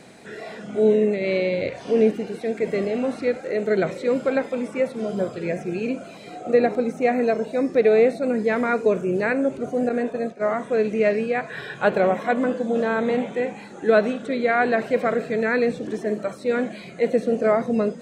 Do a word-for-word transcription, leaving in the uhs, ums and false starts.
Un, eh, una institución que tenemos cierta, en relación con las policías, somos la autoridad civil de las policías en la región, pero eso nos llama a coordinarnos profundamente en el trabajo del día a día, a trabajar mancomunadamente. Lo ha dicho ya la jefa regional en su presentación, este es un trabajo mancomunado.